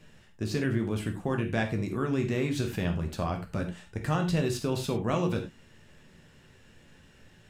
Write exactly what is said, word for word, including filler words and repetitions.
This interview was recorded back in the early days of Family Talk, but the content is still so relevant.